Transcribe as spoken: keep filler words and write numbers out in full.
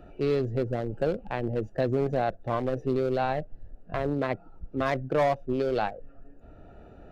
He is his uncle, and his cousins are Thomas Lully and Mac McGraw Lully.